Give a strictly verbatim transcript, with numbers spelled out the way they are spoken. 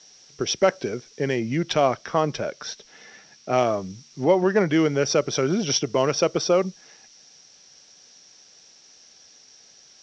perspective in a Utah context. Um, what we're going to do in this episode, this is just a bonus episode.